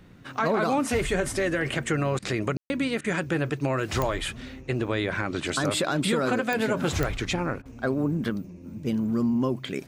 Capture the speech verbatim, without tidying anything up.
I, I won't say if you had stayed there and kept your nose clean, but maybe if you had been a bit more adroit in the way you handled yourself, I'm sure, I'm sure you could have ended sure. up as Director General. I wouldn't have been remotely